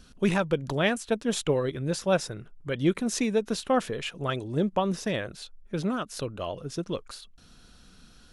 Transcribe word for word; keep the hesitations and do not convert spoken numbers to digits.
We have but glanced at their story in this lesson, but you can see that the starfish lying limp on the sands is not so dull as it looks.